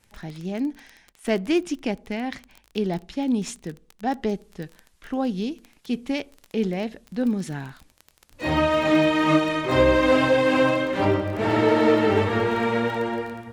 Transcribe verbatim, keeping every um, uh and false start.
Vienne, sa dédicataire est la pianiste Babette Ployer, qui était élève de Mozart.